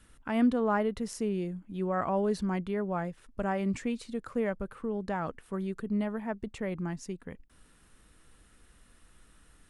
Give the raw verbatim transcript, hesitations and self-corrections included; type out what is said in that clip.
I am delighted to see you. You are always my dear wife, but I entreat you to clear up a cruel doubt, for you could never have betrayed my secret.